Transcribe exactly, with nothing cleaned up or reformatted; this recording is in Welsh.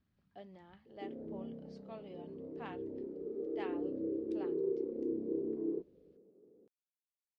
Yna, Lerpwl, ysgolion, parc, dal, plant.